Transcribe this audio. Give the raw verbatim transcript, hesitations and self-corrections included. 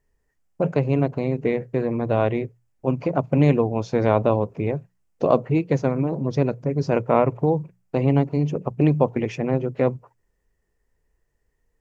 पर कहीं ना कहीं देश की जिम्मेदारी उनके अपने लोगों से ज़्यादा होती है। तो अभी के समय में मुझे लगता है कि सरकार को कहीं ना कहीं जो अपनी पॉपुलेशन है, जो कि अब